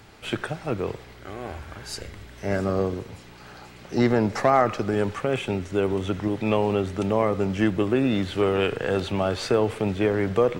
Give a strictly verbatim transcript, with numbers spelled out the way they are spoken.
Chicago. Oh, I see. And uh, even prior to the Impressions, there was a group known as the Northern Jubilees, where as myself and Jerry Butler